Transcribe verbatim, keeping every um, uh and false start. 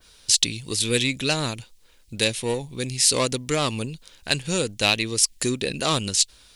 Asti was very glad. Therefore, when he saw the Brahman, and heard that he was good and honest,